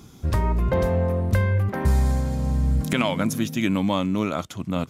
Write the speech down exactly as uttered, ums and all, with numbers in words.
Genau, ganz wichtige Nummer null acht hundert